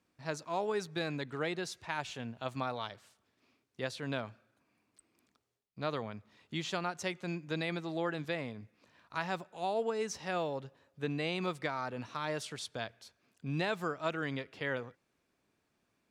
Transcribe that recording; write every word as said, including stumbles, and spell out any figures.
has always been the greatest passion of my life? Yes or no? Another one. You shall not take the, the name of the Lord in vain. I have always held the name of God in highest respect, never uttering it carelessly.